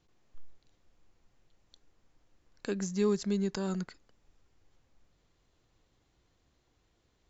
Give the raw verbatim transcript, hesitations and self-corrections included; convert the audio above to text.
как сделать мини танк